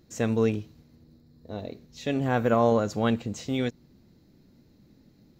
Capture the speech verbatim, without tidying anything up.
assembly. Uh, shouldn't have it all as one continuous